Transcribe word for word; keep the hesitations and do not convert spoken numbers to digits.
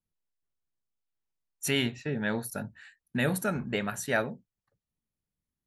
Sí, sí, me gustan. Me gustan demasiado.